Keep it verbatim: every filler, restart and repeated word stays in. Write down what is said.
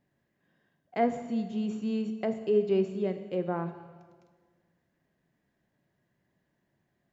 S C G C, S A J C and A V A.